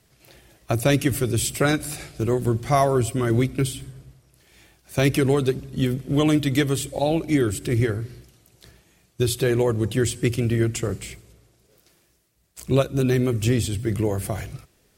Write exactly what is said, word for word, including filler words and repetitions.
I thank you for the strength that overpowers my weakness. Thank you, Lord, that you're willing to give us all ears to hear this day, Lord, what you're speaking to your church. Let the name of Jesus be glorified.